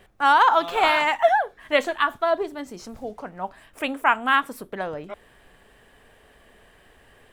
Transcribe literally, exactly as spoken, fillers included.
เออโอเคเดี๋ยวชุด after พี่จะเป็นสีชมพูขนนกฟริ้งฟรังมากสุดๆไปเลย